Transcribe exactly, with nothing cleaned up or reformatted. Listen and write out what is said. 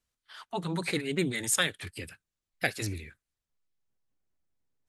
Bugün bu kelimeyi bilmeyen insan yok Türkiye'de. Herkes biliyor.